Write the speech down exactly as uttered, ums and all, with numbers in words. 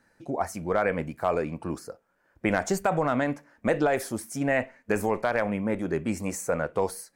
cu asigurare medicală inclusă. Prin acest abonament, MedLife susține dezvoltarea unui mediu de business sănătos